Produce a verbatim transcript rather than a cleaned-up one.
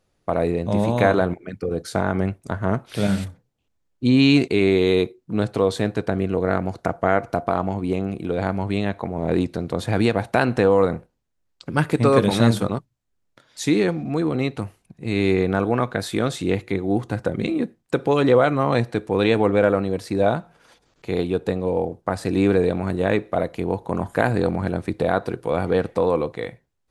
para identificarla al Oh, momento de examen. Ajá. claro. Y eh, nuestro docente también lográbamos tapar, tapábamos bien y lo dejábamos bien acomodadito. Entonces había bastante orden. Más que Qué todo con eso, interesante. ¿no? Sí, es muy bonito. Eh, en alguna ocasión, si es que gustas también, yo te puedo llevar, ¿no? Este, podría volver a la universidad, que yo tengo pase libre, digamos, allá, y para que vos conozcas, digamos, el anfiteatro y puedas ver todo lo que,